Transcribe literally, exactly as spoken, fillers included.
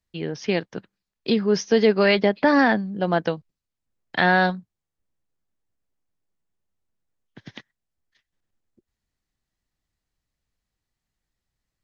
ido, ¿cierto? Y justo llegó ella, tan, lo mató. Ah,